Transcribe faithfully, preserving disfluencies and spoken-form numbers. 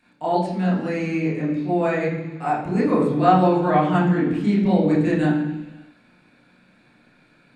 ultimately employed, I believe it was well over a hundred people within a